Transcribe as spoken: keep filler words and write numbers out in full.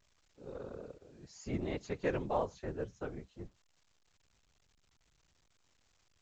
e, sineye çekerim bazı şeyleri tabii ki.